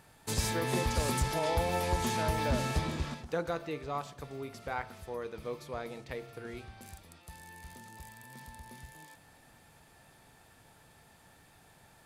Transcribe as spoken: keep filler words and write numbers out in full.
Straight kit till it's all shined up. Doug got the exhaust a couple weeks back for the Volkswagen Type three.